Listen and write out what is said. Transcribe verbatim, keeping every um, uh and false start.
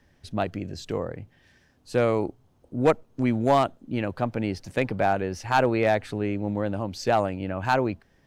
This might be the story. So what we want, you know, companies to think about is how do we actually, when we're in the home selling, you know, how do we